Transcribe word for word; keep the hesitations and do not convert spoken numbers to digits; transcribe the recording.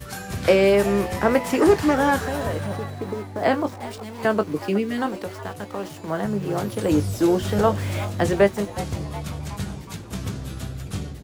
המציאות מראה אחרת, בישראל מוכרים שני מיליון בקבוקים ממנו, מתוך סך הכל שמונה מיליון של הייצור שלו, אז זה בעצם